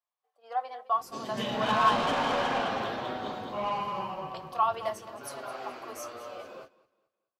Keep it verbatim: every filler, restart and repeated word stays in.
ti ritrovi nel bosco da sola e, e trovi la situazione un po' così,